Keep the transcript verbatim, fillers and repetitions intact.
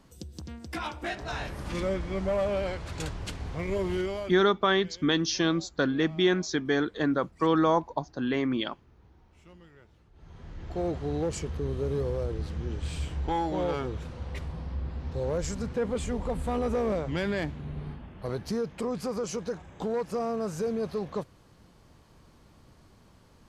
Euripides mentions the Libyan Sibyl in the prologue of the Lamia. Колко лошо те удари ова, разбираш. Колко удари? Това што те тепаше у кафаната, бе. Мене? Абе, тие тројцата што те клоцаа на земјата у кафаната.